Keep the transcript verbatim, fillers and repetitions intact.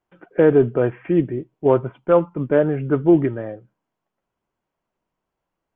The first added by Phoebe was a spell to banish the Boogeyman.